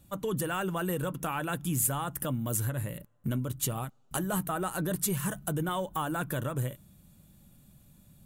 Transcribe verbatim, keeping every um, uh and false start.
तो जलाल वाले रब ताला की जात का मजहर है। नंबर चार, अल्लाह ताला अगरचे हर अदना व आला का रब है,